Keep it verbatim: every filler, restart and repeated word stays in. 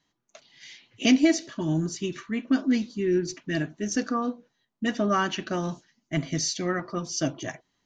In his poems he frequently used metaphysical, mythological, and historical subjects.